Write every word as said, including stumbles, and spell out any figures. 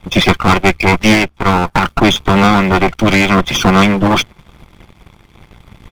ci si accorge che dietro a questo mondo del turismo ci sono industrie